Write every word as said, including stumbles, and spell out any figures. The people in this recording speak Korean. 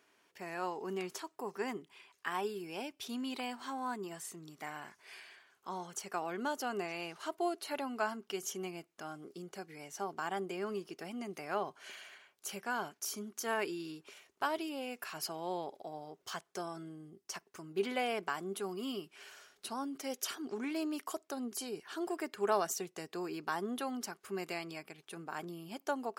오늘 첫 곡은 아이유의 비밀의 화원이었습니다. 어, 제가 얼마 전에 화보 촬영과 함께 진행했던 인터뷰에서 말한 내용이기도 했는데요. 제가 진짜 이 파리에 가서 어, 봤던 작품 밀레의 만종이 저한테 참 울림이 컸던지 한국에 돌아왔을 때도 이 만종 작품에 대한 이야기를 좀 많이 했던 것